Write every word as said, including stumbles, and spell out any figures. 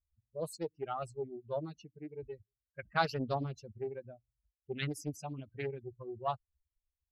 posveti razvoju domaće privrede. Kad kažem domaća privreda, tu ne mislim samo na privredu koju